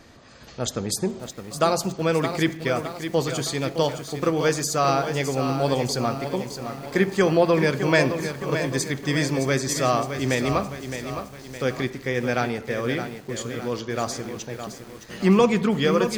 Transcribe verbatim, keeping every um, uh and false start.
Na šta mislim? Danas smo spomenuli Kripkea, pozvat ću si na to u prvu vezi sa njegovom modalnom semantikom. Kripkeov modalni argument protiv deskriptivizma u vezi sa imenima, to je kritika jedne ranije teorije koju su predložili Russell i još neki. I mnogi drugi, evo recimo